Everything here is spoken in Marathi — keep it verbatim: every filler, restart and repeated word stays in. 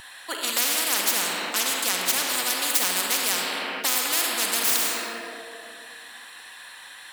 तो इलैयाराजा आणि त्यांच्या भावांनी चालवलेल्या पॅवलर ब्रदर्स